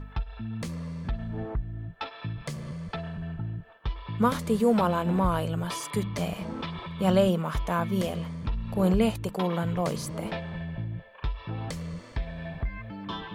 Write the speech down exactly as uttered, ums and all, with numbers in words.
Mahti Jumalan maailmas kytee ja leimahtaa viel kuin lehtikullan loiste.